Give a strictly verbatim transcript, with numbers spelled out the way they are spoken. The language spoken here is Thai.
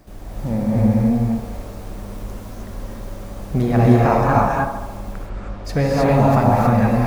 มีอะไรหรือเปล่าครับช่วยเล่าให้ผมฟังหน่อยได้ไหม